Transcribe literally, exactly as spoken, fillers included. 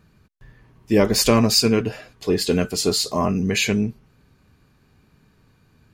The Augustana Synod placed an emphasis on mission.